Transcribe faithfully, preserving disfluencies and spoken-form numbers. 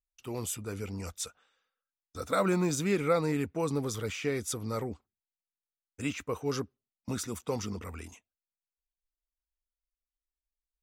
что он сюда вернется. Затравленный зверь рано или поздно возвращается в нору. Рич, похоже, мыслил в том же направлении.